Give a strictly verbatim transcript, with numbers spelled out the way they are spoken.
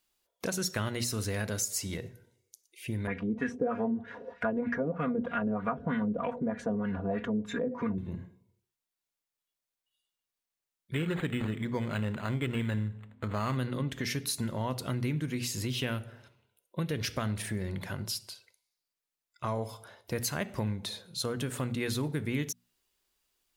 Das ist gar nicht so sehr das Ziel. Vielmehr geht es darum, deinen Körper mit einer wachen und aufmerksamen Haltung zu erkunden. Wähle für diese Übung einen angenehmen, warmen und geschützten Ort, an dem du dich sicher und entspannt fühlen kannst. Auch der Zeitpunkt sollte von dir so gewählt sein,